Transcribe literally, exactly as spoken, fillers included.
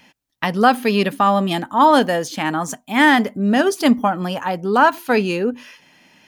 I'd love for you to follow me on all of those channels. And most importantly, I'd love for you